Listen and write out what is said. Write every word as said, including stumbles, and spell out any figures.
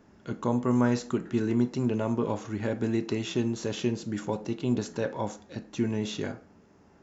A compromise could be limiting the number of rehabilitation sessions before taking the step of euthanasia